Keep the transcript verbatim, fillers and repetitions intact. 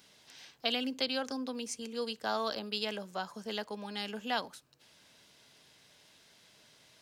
en el interior de un domicilio ubicado en Villa Los Bajos de la comuna de Los Lagos.